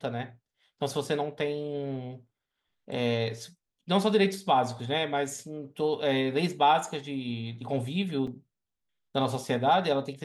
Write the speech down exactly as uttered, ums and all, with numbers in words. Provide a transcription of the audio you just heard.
né? Então, se você não tem... é, se- não só direitos básicos, né? Mas sim, to- é, leis básicas de, de convívio da nossa sociedade, ela tem que